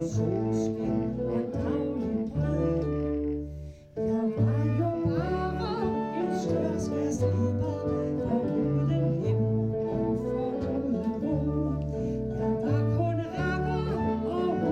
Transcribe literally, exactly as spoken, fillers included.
Solskin er dagligt brød. Jeg var jo bare en skørskabsliber, der uden hjem og foruden ro. Jeg var kun rakker og